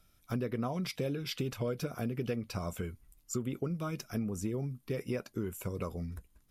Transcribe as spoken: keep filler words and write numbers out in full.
An der genauen Stelle steht heute eine Gedenktafel, sowie unweit ein Museum der Erdölförderung.